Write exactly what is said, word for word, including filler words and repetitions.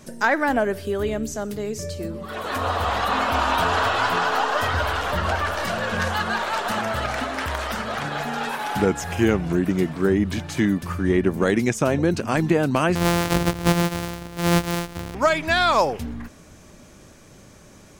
I run out of helium some days, too. That's Kim reading a grade two creative writing assignment. I'm Dan Mize. Right now!